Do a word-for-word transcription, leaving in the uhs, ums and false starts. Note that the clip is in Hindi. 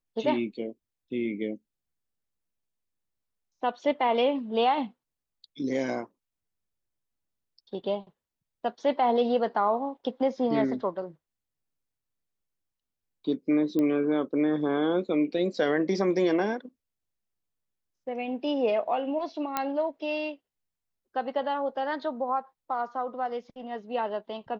ठीक है। ठीक है ठीक है। सबसे पहले ले आए। ले आया। ठीक है, सबसे पहले ये बताओ कितने सीनियर्स है हम्म टोटल। कितने सीनियर्स हैं अपने? हैं समथिंग सेवेंटी समथिंग है ना यार। सेवेंटी है ऑलमोस्ट, मान लो कि कभी कदा होता है ना जो बहुत पास आउट वाले सीनियर्स भी आ जाते हैं, कभी